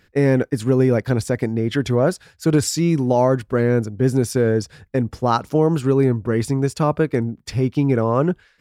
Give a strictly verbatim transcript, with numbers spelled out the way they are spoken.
And it's really like kind of second nature to us. So to see large brands and businesses and platforms really embracing this topic and taking it on